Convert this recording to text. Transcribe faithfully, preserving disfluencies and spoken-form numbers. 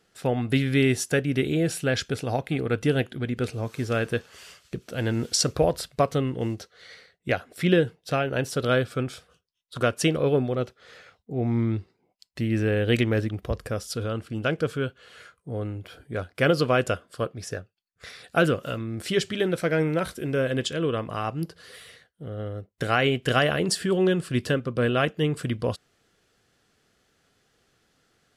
vom w w w punkt steady punkt de slash bisselhockey oder direkt über die Bisselhockey-Seite. Gibt einen Support-Button und ja, viele zahlen eins, zwei, drei, fünf, sogar zehn Euro im Monat, um diese regelmäßigen Podcasts zu hören. Vielen Dank dafür und ja, gerne so weiter. Freut mich sehr. Also, ähm, vier Spiele in der vergangenen Nacht in der N H L oder am Abend. Äh, drei drei eins Führungen für die Tampa Bay Lightning, für die Boston